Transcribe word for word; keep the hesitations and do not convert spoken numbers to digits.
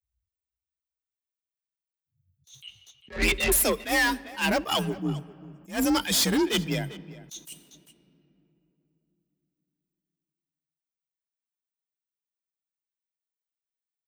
Ɗaya sau ɗaya a raba huɗu ya zama ashirin da biyar.